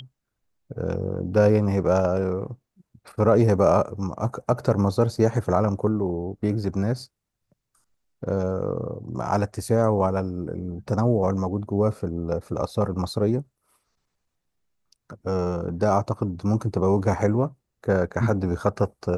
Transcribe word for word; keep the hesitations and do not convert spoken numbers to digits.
آه، ده يعني هيبقى، في رأيي هيبقى أك- أكتر مزار سياحي في العالم كله بيجذب ناس، آه، على اتساعه وعلى ال- التنوع الموجود جواه في ال- في الآثار المصرية. آه، ده أعتقد ممكن تبقى وجهة حلوة ك- كحد بيخطط